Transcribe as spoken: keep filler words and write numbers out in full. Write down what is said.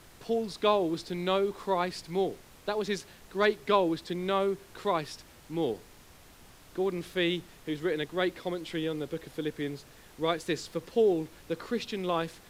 Paul's goal was to know Christ more. That was his great goal, was to know Christ more. Gordon Fee, who's written a great commentary on the book of Philippians, writes this: for Paul, the Christian life